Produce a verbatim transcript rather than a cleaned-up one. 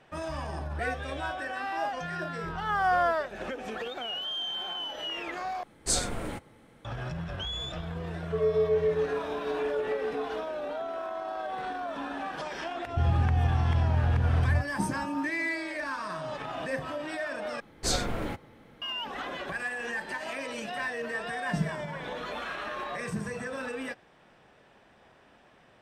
No, el tomate tampoco, ¿qué es lo que? Para la sandía, descubierto. Para la Eli Calen de Altagracia, el sesenta y dos de Villa.